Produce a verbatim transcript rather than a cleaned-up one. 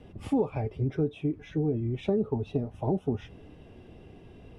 富海停车区是位于山口县防府市